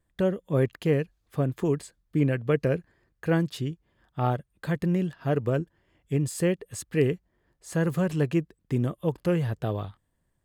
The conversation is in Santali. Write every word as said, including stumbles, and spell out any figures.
ᱰᱚᱠᱛᱟᱨ ᱳᱭᱮᱴᱠᱮᱨ ᱯᱷᱟᱱᱯᱷᱩᱰᱚᱥ ᱚᱤᱱᱟᱴ ᱵᱟᱨᱟᱴ ᱠᱨᱟᱧᱡᱤ ᱟᱨ ᱠᱷᱟᱴᱱᱤᱞ ᱦᱟᱨᱵᱟᱞ ᱤᱱᱥᱮᱠᱴ ᱥᱯᱨᱮ ᱥᱟᱨᱵᱷᱟᱨ ᱞᱟᱹᱜᱤᱛ ᱛᱤᱱᱟᱹᱜ ᱚᱠᱛᱮᱭ ᱦᱟᱛᱟᱣᱟ ?